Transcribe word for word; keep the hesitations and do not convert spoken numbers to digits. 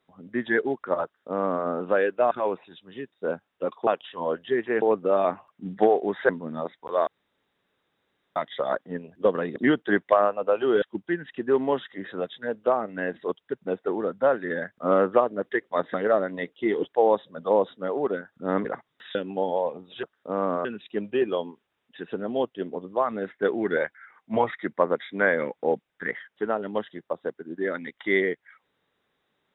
D J Ukrat, uh, Zajedan House iz Mežice, tako J J Hoda bo vsem bo nas podal. In dobra, jutri pa nadaljuje skupinski del moških, se začne danes od petnajste ure dalje. Uh, zadnja tekma sem igrala nekje od pol osme do osme ure. Um, Smo z ženskim uh, delom, če se ne motim, od dvanajste ure, moški pa začnejo ob treh. Finale moških pa se predvideva nekje